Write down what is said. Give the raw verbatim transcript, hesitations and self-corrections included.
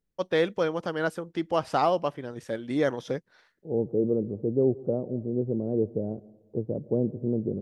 hotel, podemos también hacer un tipo asado para finalizar el día, no sé. Ok, pero entonces hay que buscar un fin de semana que sea, que sea puente, ¿sí me entiendes?